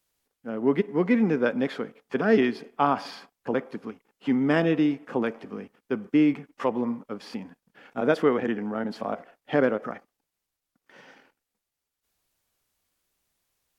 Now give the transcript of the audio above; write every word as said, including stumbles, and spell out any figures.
No, we'll get we'll get into that next week. Today is us collectively, humanity collectively, the big problem of sin. Uh, that's where we're headed in Romans five. How about I pray?